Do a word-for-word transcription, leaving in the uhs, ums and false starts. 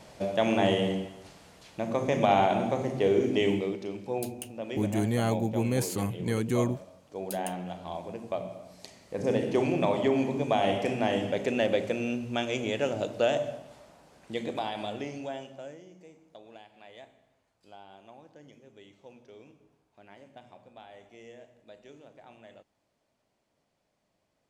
Trong này nó có cái bà, nó có cái chữ điều ngự trượng phu. Òjò ní agogo mẹ́sàn-án ní ọjọ́rú. Cù Đàm là họ của Đức Phật. Dạ thưa đại chúng, nội dung của cái bài kinh này, bài kinh này bài kinh mang ý nghĩa rất là thực tế. Những cái bài mà liên quan tới cái tụ lạc này á là nói tới những cái vị khôn trưởng. Hồi nãy chúng ta học cái bài kia, bài trước là cái ông này là